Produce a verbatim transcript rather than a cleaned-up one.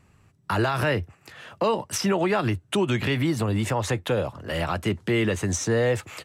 à l'arrêt. Or, si l'on regarde les taux de grévistes dans les différents secteurs, la R A T P, la S N C F,